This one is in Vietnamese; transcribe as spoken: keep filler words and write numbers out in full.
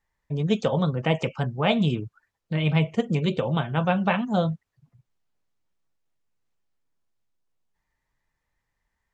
những cái chỗ mà người ta chụp hình quá nhiều, nên em hay thích những cái chỗ mà nó vắng vắng hơn.